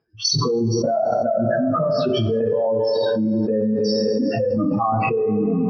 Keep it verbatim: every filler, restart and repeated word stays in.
schools that, that we come across, which is airballs, students, pavement parking,